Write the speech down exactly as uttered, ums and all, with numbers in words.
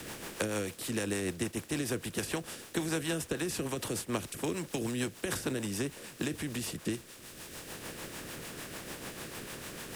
euh, qu'il allait détecter les applications que vous aviez installées sur votre smartphone pour mieux personnaliser les publicités